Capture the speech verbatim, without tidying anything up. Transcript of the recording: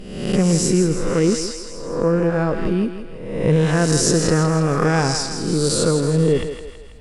Can we see the place? Roared out Pete, and he had to sit down on the grass. He was so winded.